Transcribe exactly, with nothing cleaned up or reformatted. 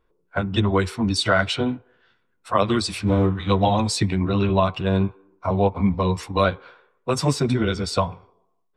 and get away from distraction. For others, if you want to read along so you can really lock in, I welcome both. But let's listen to it as a song.